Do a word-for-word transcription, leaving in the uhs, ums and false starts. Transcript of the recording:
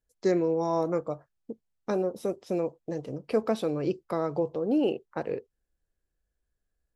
テムは、なんか、あの、そ、その、なんていうの、教科書の一課ごとにある